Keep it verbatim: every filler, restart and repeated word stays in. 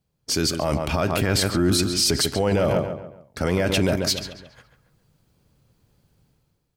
This is on Podcast Cruise six point oh. Coming at you next.